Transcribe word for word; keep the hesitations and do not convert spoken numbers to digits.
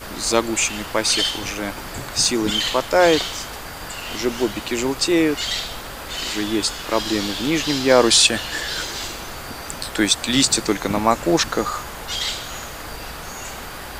Загущенный посев уже силы не хватает, уже бобики желтеют, уже есть проблемы в нижнем ярусе, то есть листья только на макушках.